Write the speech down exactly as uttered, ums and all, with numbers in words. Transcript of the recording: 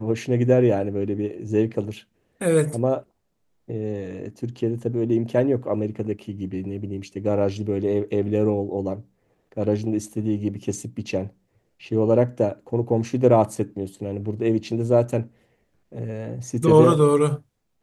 hoşuna gider yani, böyle bir zevk alır. Evet. Ama e, Türkiye'de tabii öyle imkan yok. Amerika'daki gibi ne bileyim işte garajlı böyle ev, evleri ol- olan, garajında istediği gibi kesip biçen şey olarak da konu komşuyu da rahatsız etmiyorsun. Hani burada ev içinde zaten e, Doğru sitede doğru.